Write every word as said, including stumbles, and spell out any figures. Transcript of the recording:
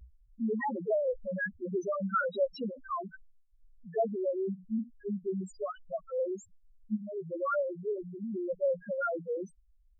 你看的这个呢，就是说你要说基本上，gradually into this one of those, you know, the way you really go through those